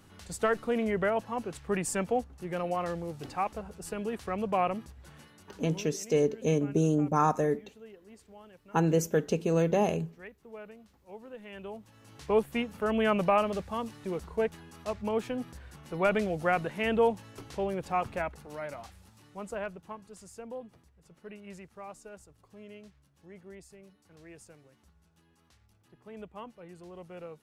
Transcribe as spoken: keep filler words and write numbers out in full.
To start cleaning your barrel pump, it's pretty simple. You're going to want to remove the top assembly from the bottom. Interested in being bothered on this particular day. Drape the webbing over the handle. Both feet firmly on the bottom of the pump. Do a quick up motion. The webbing will grab the handle, pulling the top cap right off. Once I have the pump disassembled, it's a pretty easy process of cleaning, re-greasing, and reassembling. To clean the pump, I use a little bit of